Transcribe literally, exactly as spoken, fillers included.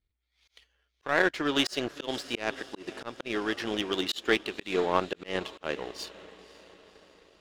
Prior to releasing films theatrically, the company originally released straight-to-video on-demand titles.